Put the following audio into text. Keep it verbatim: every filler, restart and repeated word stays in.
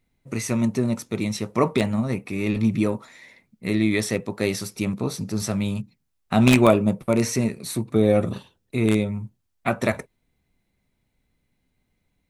precisamente de una experiencia propia, ¿no? De que él vivió, él vivió esa época y esos tiempos. Entonces a mí, a mí igual me parece súper eh, atractivo